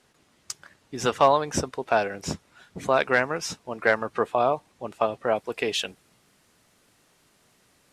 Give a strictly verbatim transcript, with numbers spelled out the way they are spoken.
Use the following simple patterns: flat grammars, one grammar per file, one file per application.